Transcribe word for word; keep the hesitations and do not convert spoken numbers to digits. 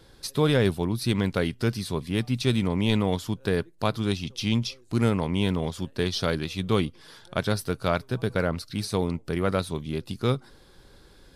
Istoria evoluției mentalității sovietice din o mie nouă sute patruzeci și cinci până în o mie nouă sute șaizeci și doi. Această carte, pe care am scris-o în perioada sovietică,